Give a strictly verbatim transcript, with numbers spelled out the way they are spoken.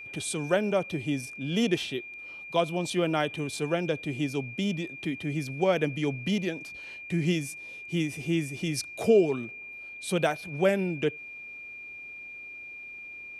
to surrender to his leadership. God wants you and I to surrender to his obedient, to, to his word and be obedient to his, his, his, his call, so that when the